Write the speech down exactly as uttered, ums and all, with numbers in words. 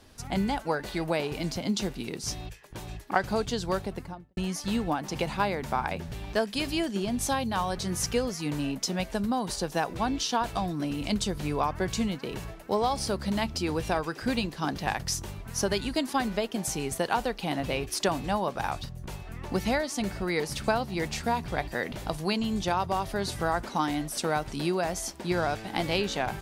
and network your way into interviews. Our coaches work at the companies you want to get hired by. They'll give you the inside knowledge and skills you need to make the most of that one-shot-only interview opportunity. We'll also connect you with our recruiting contacts so that you can find vacancies that other candidates don't know about. With Harrison Careers' twelve-year track record of winning job offers for our clients throughout the U S, Europe, and Asia,